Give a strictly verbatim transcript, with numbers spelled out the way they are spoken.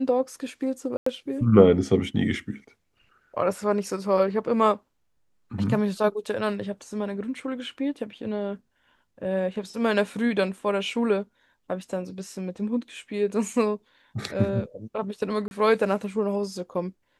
Dogs gespielt zum Beispiel? Nein, das habe ich nie gespielt. Oh, das war nicht so toll. Ich habe immer, ich kann Mhm. mich total gut erinnern, ich habe das immer in der Grundschule gespielt. Ich habe ich in der, äh, ich habe es immer in der Früh, dann vor der Schule, habe ich dann so ein bisschen mit dem Hund gespielt und so. Äh, habe mich dann immer gefreut, dann nach der Schule nach Hause zu kommen.